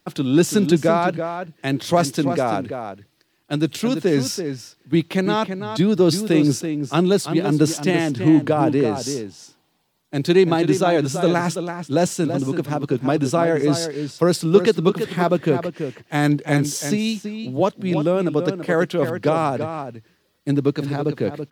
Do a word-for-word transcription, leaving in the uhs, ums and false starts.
have to listen, to, listen to, God to God and trust, and trust in, God. in God. And the truth, and the truth is, is, we cannot, we cannot do those, do things, those things unless, unless we understand, we understand who, God, who God is. is. And today, and my today desire, my this desire, is the last, the last lesson, lesson from the book of Habakkuk. Habakkuk. My desire, my desire is, is for us to look at the book, book of Habakkuk, Habakkuk and, and, and see what we what learn about the character, character of God, God in the book of Habakkuk.